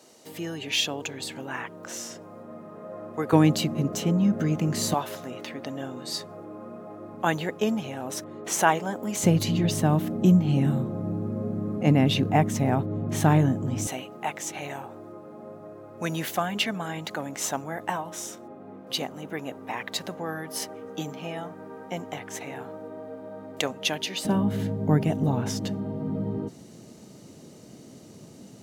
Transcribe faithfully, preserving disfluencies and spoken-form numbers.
Feel your shoulders relax. We're going to continue breathing softly through the nose. On your inhales, silently say to yourself, inhale. And as you exhale, silently say, exhale. When you find your mind going somewhere else, gently bring it back to the words, inhale and exhale. Don't judge yourself or get lost.